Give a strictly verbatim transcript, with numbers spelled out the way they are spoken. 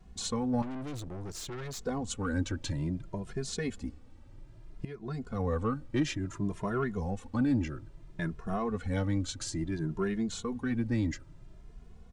so long invisible that serious doubts were entertained of his safety. He at length, however, issued from the fiery gulf uninjured, and proud of having succeeded in braving so great a danger.